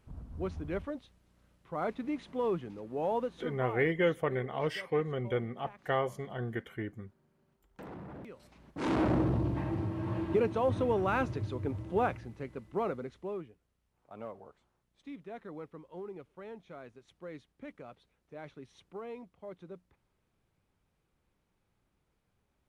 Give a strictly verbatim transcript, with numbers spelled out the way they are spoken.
What's the difference? Prior to the explosion, the wall that in der Regel von den ausströmenden Abgasen angetrieben. Yet it's also elastic, so it can flex and take the brunt of an explosion. I know it works. Steve Decker went from owning a franchise that sprays pickups to actually spraying parts of the